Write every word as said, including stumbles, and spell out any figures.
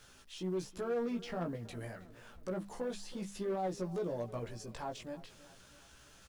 She was thoroughly charming to him, but of course he theorized a little about his attachment.